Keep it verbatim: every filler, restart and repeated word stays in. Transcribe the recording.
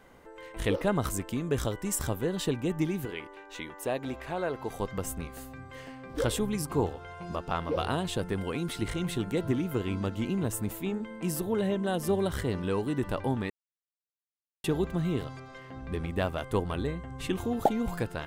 חלקם מחזיקים בכרטיס חבר של Get Delivery, שיוצג לקהל הלקוחות בסניף. חשוב לזכור, בפעם הבאה שאתם רואים שליחים של Get Delivery מגיעים לסניפים, עזרו להם לעזור לכם להוריד את העומס. שירות מהיר. במידה והתור מלא, שילחו חיוך קטן.